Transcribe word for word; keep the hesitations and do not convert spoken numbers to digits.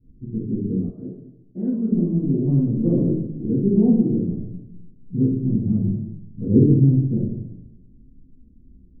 which is denied, and for someone to warn his brother, which is also denied. Verse twenty-nine, but Abraham said,